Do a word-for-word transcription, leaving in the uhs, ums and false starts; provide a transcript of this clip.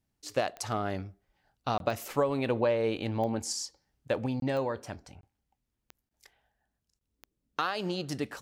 that time uh, by throwing it away in moments that we know are tempting. I need to declare